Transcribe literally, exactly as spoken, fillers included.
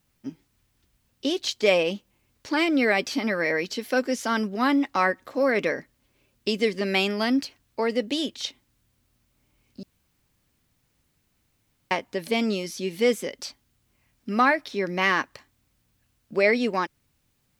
Each day, plan your itinerary to focus on one art corridor, either the mainland or the beach. At the venues you visit, mark your map where you want